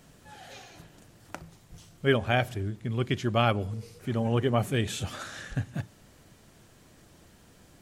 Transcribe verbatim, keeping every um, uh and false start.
We don't have to. You can look at your Bible if you don't want to look at my face.